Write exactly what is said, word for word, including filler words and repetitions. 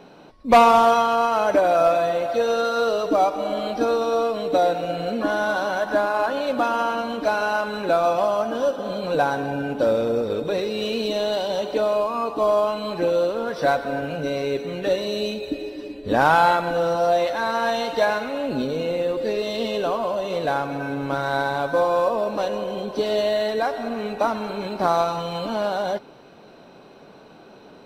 Ba đời chư Phật thương tình, trái ban cam lộ nước lành từ bi, cho con rửa sạch nghiệp đi. Làm người ai chẳng nhiều khi lỗi lầm, mà vô minh che lấp tâm thần.